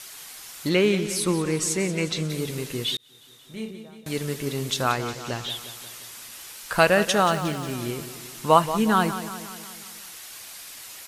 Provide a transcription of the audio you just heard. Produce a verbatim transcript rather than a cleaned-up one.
Leyl Suresi Necm yirmi bir yirmi birinci ayetler. Kara cahilliği, vahyin ay